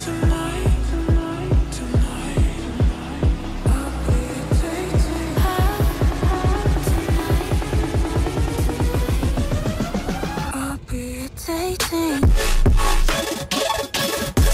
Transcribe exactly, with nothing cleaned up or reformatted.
Dating.